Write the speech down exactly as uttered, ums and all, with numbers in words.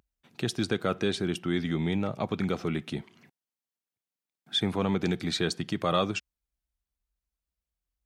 και στις δεκατέσσερις του ίδιου μήνα από την Καθολική. Σύμφωνα με την εκκλησιαστική παράδοση,